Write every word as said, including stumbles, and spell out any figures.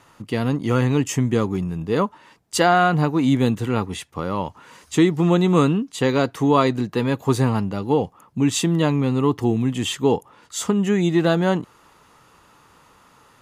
함께하는 여행을 준비하고 있는데요. 짠 하고 이벤트를 하고 싶어요. 저희 부모님은 제가 두 아이들 때문에 고생한다고 물심양면으로 도움을 주시고 손주 일이라면